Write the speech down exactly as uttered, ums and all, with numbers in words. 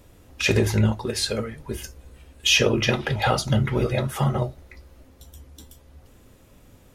She lives in Oakley, Surrey, with show-jumping husband William Funnell.